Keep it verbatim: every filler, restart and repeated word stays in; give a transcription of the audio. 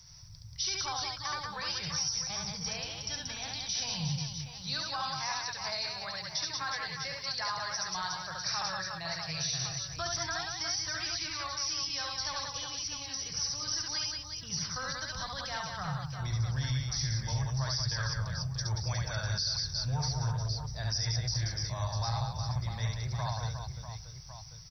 She calls it outrageous, and today demanded change. You won't have to pay more than two hundred fifty dollars a month for covered medication. But tonight, this thirty-two-year-old C E O telling A B C News exclusively he's heard the public outcry. We've agreed to lower the price of Theraflu to a point that is more affordable and is able to uh, allow the company to make a profit.